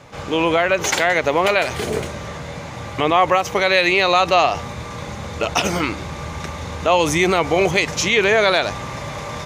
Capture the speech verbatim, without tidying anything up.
no lugar da descarga, tá bom, galera? Mandar um abraço pra galerinha lá da da, da usina Bom Retiro aí, galera.